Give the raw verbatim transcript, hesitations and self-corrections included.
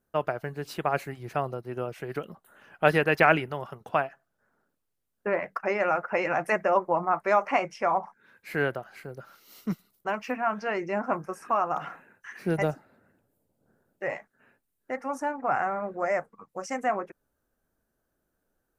到百分之七八十以上的这个水准了，而且在家里弄很快。对，可以了，可以了，在德国嘛，不要太挑。是的，是的，能吃上这已经很不错了。是的，对，在中餐馆，我也我现在我就